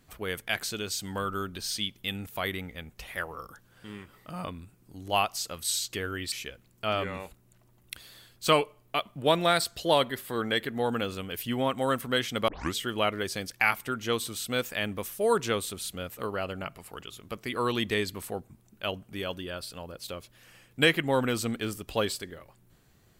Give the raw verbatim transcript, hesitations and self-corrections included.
way of exodus, murder, deceit, infighting, and terror. Mm. Um, lots of scary shit. Um, yeah. So, uh, one last plug for Naked Mormonism. If you want more information about the history of Latter-day Saints after Joseph Smith and before Joseph Smith, or rather not before Joseph, but the early days before L- the L D S and all that stuff, Naked Mormonism is the place to go.